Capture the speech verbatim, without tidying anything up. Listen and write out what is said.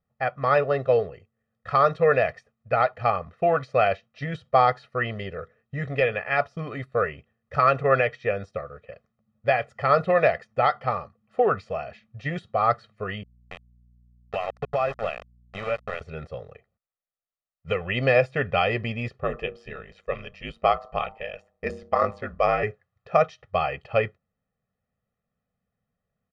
at my link only, contournext.com forward slash juicebox free meter. You can get an absolutely free Contour Next Gen starter kit. That's contournext.com forward slash juicebox free while supplies last. U S residents only. The Remastered Diabetes Pro Tip series from the Juicebox Podcast is sponsored by Touched by Type